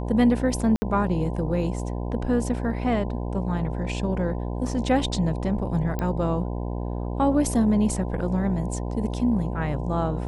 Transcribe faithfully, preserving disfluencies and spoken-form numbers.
the bend of her slender body at the waist, the pose of her head, the line of her shoulder, the suggestion of dimple in her elbow. All were so many separate allurements to the kindling eye of love.